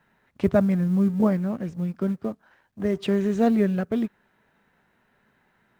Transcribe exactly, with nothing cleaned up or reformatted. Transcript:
que también es muy bueno, es muy icónico. De hecho, ese salió en la película